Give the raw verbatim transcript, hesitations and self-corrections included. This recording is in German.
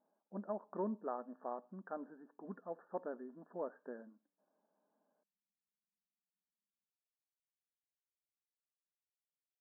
Und auch Grundlagenfahrten kann sie sich gut auf Schotterwegen vorstellen.